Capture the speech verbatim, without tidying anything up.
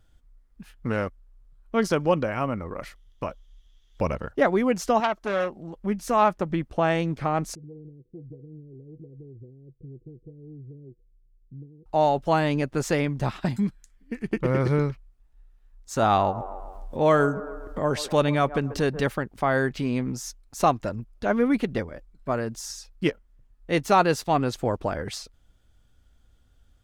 Yeah. Like I said, one day, I'm in no rush, but whatever. Yeah, we would still have to, we'd still have to be playing constantly. All playing at the same time. uh-huh. So, or, or splitting up into different fire teams, something. I mean, we could do it, but it's, yeah, it's not as fun as four players.